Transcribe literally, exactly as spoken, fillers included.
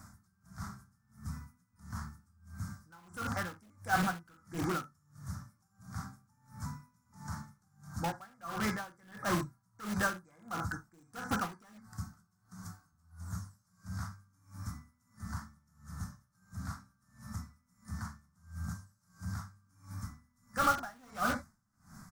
là một sự thay đổi cảm hành cực kỳ vô lực. Một bản đồ radar cho đến đây tuy đơn giản mà cực kỳ chắc phải không cháy. Cảm ơn bạn theo dõi.